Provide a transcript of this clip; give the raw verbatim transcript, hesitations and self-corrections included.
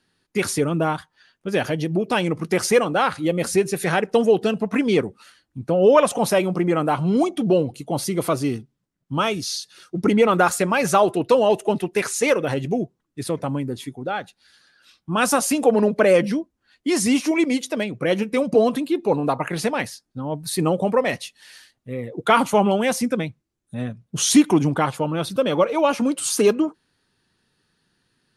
terceiro andar. Pois é, a Red Bull está indo para o terceiro andar e a Mercedes e a Ferrari estão voltando para o primeiro. Então, ou elas conseguem um primeiro andar muito bom que consiga fazer mais, o primeiro andar ser mais alto ou tão alto quanto o terceiro da Red Bull, esse é o tamanho da dificuldade, mas assim como num prédio, existe um limite também. O prédio tem um ponto em que, pô, não dá para crescer mais, não, senão compromete. É, o carro de Fórmula um é assim também. É, o ciclo de um carro de Fórmula um é assim também. Agora, eu acho muito cedo